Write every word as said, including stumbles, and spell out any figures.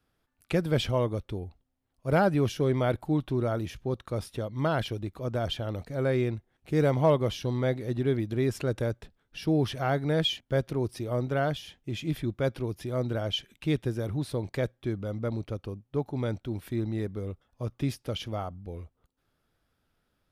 Kedves hallgató! A Rádió Solymár kulturális podcastja második adásának elején kérem hallgasson meg egy rövid részletet Sós Ágnes, Petróczy András és ifjú Petróczy András kétezer-huszonkettőben bemutatott dokumentumfilmjéből, a Tiszta Svábból.